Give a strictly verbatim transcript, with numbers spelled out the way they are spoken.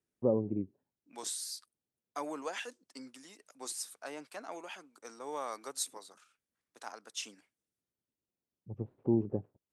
او انجليزي؟ بص، اول واحد انجليزي. بص، في ايا كان اول واحد اللي هو جادز فازر بتاع الباتشينو. ما شفتوش ده.